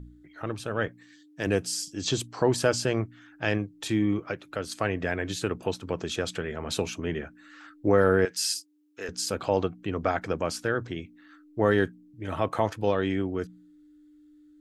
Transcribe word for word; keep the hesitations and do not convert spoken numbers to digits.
You're one hundred percent right. And it's it's just processing. And to, because it's funny, Dan, I just did a post about this yesterday on my social media, where it's, it's, I called it, you know, back of the bus therapy, where you're, you know, how comfortable are you with